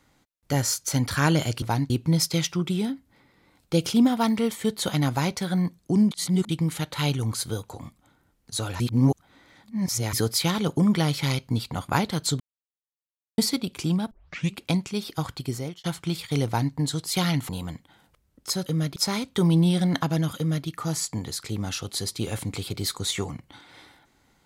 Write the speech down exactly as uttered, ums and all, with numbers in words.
Das zentrale Ergebnis der Studie: Der Klimawandel führt zu einer weiteren unnötigen Verteilungswirkung. Soll die nur soziale Ungleichheit nicht noch weiter zu müsse die Klimapolitik endlich auch die gesellschaftlich relevanten sozialen nehmen. Zur immer die Zeit dominieren aber noch immer die Kosten des Klimaschutzes die öffentliche Diskussion.